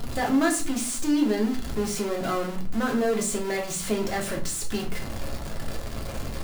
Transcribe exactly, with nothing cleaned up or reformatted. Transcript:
That must be Stephen, Lucy went on, not noticing Maggie's faint effort to speak.